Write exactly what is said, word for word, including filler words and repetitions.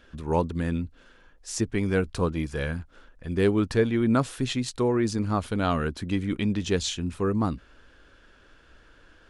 the rodmen sipping their toddy there, and they will tell you enough fishy stories in half an hour to give you indigestion for a month.